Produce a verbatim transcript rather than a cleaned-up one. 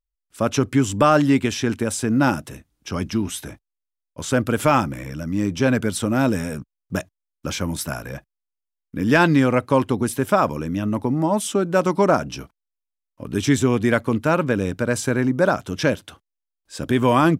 Faccio più sbagli che scelte assennate, cioè giuste. Ho sempre fame e la mia igiene personale, beh, lasciamo stare. Eh. Negli anni ho raccolto queste favole, mi hanno commosso e dato coraggio. Ho deciso di raccontarvele per essere liberato, certo. Sapevo anche